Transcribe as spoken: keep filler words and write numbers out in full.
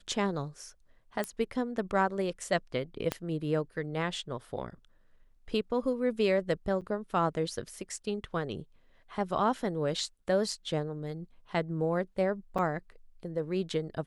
channels has become the broadly accepted, if mediocre, national form. People who revere the Pilgrim Fathers of sixteen twenty have often wished those gentlemen had moored their bark in the region of